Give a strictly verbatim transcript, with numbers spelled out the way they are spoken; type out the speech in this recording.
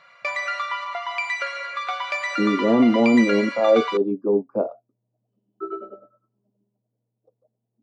He then won the Empire City Gold Cup.